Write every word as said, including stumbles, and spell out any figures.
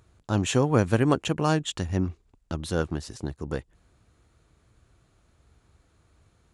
"I'm sure we're very much obliged to him," observed Missus Nickleby.